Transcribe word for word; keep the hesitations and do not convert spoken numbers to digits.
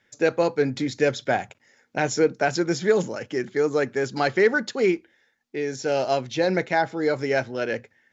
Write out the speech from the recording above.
step up and two steps back. That's what that's what this feels like. It feels like this. My favorite tweet is uh, of Jen McCaffrey of The Athletic,